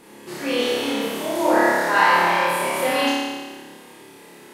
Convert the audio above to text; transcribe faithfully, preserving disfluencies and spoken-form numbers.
three, four, five, and six. Then we